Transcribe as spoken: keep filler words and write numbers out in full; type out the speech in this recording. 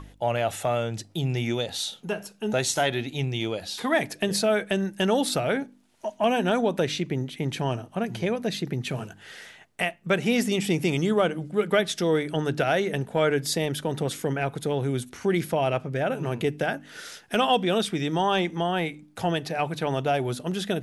on our phones in the U S. That's and they stated in the U S. Correct. And yeah. so and, and also, I don't know what they ship in, in China. I don't care what they ship in China. Uh, but here's the interesting thing, and you wrote a great story on the day and quoted Sam Skontos from Alcatel, who was pretty fired up about it, and I get that. And I'll be honest with you, my my comment to Alcatel on the day was, I'm just going to